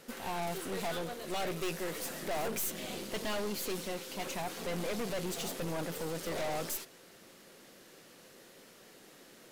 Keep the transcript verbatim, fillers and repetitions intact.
Uh, we had a lot of bigger dogs, but now we seem to catch up, and everybody's just been wonderful with their dogs.